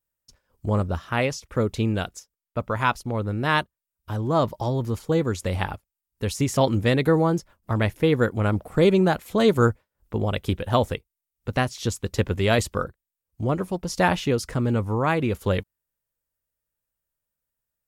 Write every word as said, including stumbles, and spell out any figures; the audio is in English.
One of the highest protein nuts. But perhaps more than that, I love all of the flavors they have. Their sea salt and vinegar ones are my favorite when I'm craving that flavor, but want to keep it healthy. But that's just the tip of the iceberg. Wonderful pistachios come in a variety of flavors.